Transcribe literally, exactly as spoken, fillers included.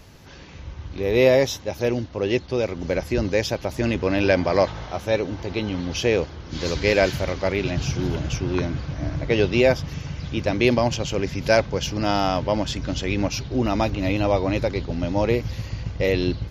La idea es de hacer un proyecto de recuperación de esa estación y ponerla en valor, hacer un pequeño museo de lo que era el ferrocarril en, su, en, su, en, en aquellos días, y también vamos a solicitar, pues una, vamos si conseguimos una máquina y una vagoneta que conmemore el